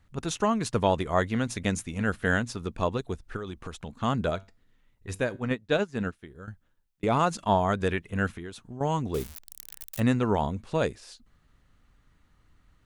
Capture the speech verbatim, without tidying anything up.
But the strongest of all the arguments against the interference of the public with purely personal conduct is that when it does interfere, the odds are that it interferes wrongly and in the wrong place.